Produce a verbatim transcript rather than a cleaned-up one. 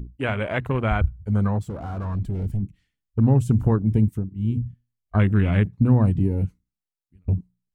yeah, to echo that and then also add on to it, I think the most important thing for me, I agree. I had no idea, you know,